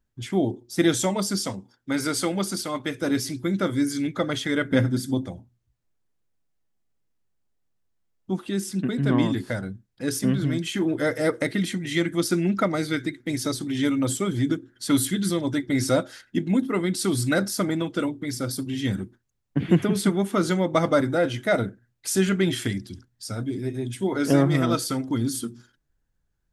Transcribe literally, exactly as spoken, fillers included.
Tipo, seria só uma sessão, mas essa uma sessão eu apertaria cinquenta vezes e nunca mais chegaria perto desse botão. Porque cinquenta milha, Nossa. cara, é Uhum. simplesmente um- é, é- é aquele tipo de dinheiro que você nunca mais vai ter que pensar sobre dinheiro na sua vida, seus filhos não vão ter que pensar, e muito provavelmente seus netos também não terão que pensar sobre dinheiro. Então, se eu vou fazer uma barbaridade, cara, que seja bem feito, sabe? É, é, tipo, essa é a minha Aham. relação com isso.